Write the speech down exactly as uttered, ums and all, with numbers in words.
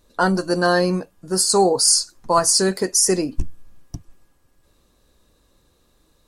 under the name "The Source" by Circuit City.